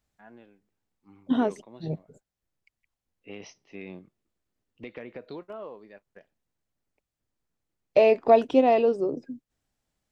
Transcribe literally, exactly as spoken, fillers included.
Channel, Ajá, sí. ¿Cómo se llama? Este, ¿de caricatura o vida real? Eh, cualquiera de los dos.